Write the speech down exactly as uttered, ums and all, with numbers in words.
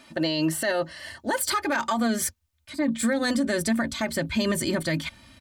happening. So let's talk about all those, kind of drill into those different types of payments that you have to